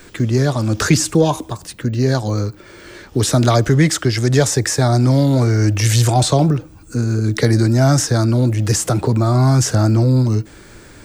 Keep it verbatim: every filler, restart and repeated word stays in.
particulière, à notre histoire particulière euh, au sein de la République. Ce que je veux dire, c'est que c'est un nom euh, du vivre ensemble euh, calédonien, c'est un nom du destin commun, c'est un nom... Euh,